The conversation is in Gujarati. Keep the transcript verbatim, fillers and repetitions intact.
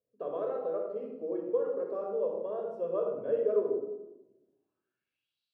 તમારા તરફથી કોઈ પણ પ્રકારનું અપમાન સહન નહીં કરું.